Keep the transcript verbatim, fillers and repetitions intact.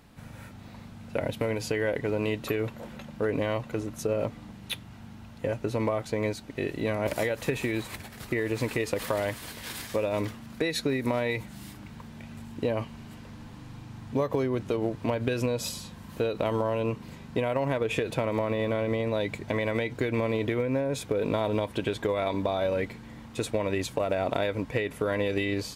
Sorry, I'm smoking a cigarette because I need to right now, because it's, uh, yeah, this unboxing is, you know, I, I got tissues here just in case I cry. But, um, basically my, you know, luckily with the my business that I'm running, you know, I don't have a shit ton of money, you know what I mean? Like, I mean, I make good money doing this, but not enough to just go out and buy, like, just one of these flat out. I haven't paid for any of these